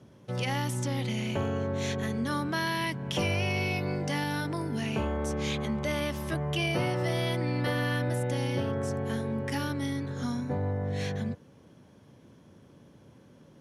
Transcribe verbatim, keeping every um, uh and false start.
Yesterday, I know my kingdom awaits, and they've forgiven my mistakes. I'm coming home. I'm